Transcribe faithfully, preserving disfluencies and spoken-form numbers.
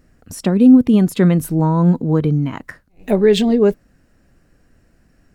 starting with the instrument's long wooden neck. Originally with